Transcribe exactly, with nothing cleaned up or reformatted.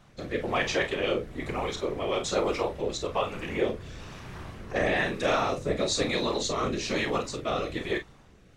Some people might check it out. You can always go to my website, which I'll post up on the video. And uh, I think I'll sing you a little song to show you what it's about. I'll give you